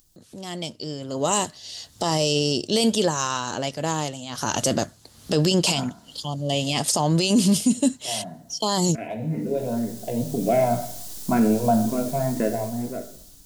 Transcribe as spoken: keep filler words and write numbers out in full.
งานอย่างอื่นหรือว่าไปเล่นกีฬาอะไรก็ได้อะไรเงี้ยค่ะอาจจะแบบไปวิ่งแข่งทอนอะไรเงี้ยซ้อมวิ่งใช่อันนี้เห็นด้วยเลยอันนี้ผมว่ามันมันค่อนข้างจะทำให้แบบ